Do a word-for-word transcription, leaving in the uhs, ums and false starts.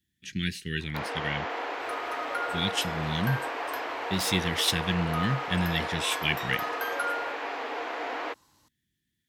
watch my stories on Instagram. Watch one, they see there's seven more, and then they just swipe right.